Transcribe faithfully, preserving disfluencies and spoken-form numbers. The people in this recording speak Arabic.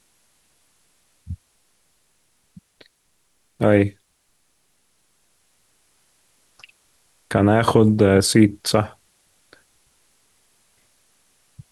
اي، كان هياخد آه، سيت صح.